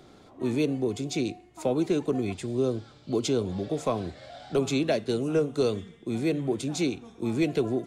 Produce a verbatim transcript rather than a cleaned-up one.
Ủy viên Bộ Chính trị, Phó Bí thư Quân ủy Trung ương, Bộ trưởng Bộ Quốc phòng, đồng chí Đại tướng Lương Cường, Ủy viên Bộ Chính trị, Ủy viên Thường vụ